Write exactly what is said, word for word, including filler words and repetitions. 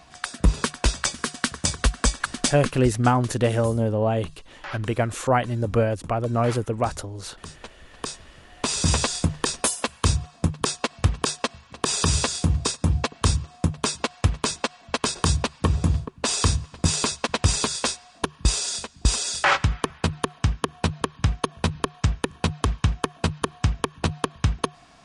Hercules mounted a hill near the lake and began frightening the birds by the noise of the rattles.